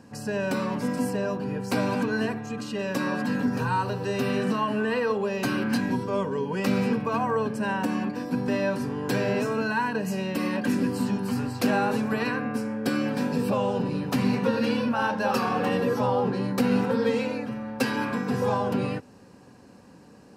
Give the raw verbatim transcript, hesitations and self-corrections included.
Selves to sell gifts off electric shelves, with holidays on layaway. We're burrowing to borrow time, but there's a ray of light ahead that suits us jolly red. If only we believe, my darling, if only we believe, if only